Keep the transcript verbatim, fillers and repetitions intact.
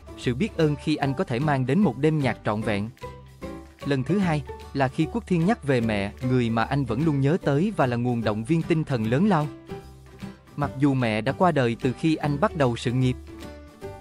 sự biết ơn khi anh có thể mang đến một đêm nhạc trọn vẹn. Lần thứ hai là khi Quốc Thiên nhắc về mẹ, người mà anh vẫn luôn nhớ tới và là nguồn động viên tinh thần lớn lao. Mặc dù mẹ đã qua đời từ khi anh bắt đầu sự nghiệp.